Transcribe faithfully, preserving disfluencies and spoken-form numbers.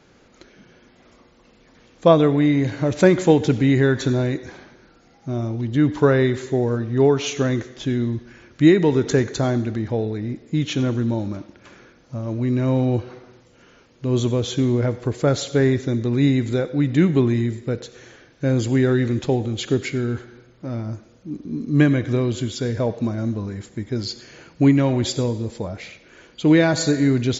Father, we are thankful to be here tonight. Uh, we do pray for your strength to be able to take time to be holy each and every moment. Uh, we know those of us who have professed faith and believe that we do believe, but as we are even told in Scripture, uh, mimic those who say, help my unbelief, because we know we still have the flesh. So we ask that you would just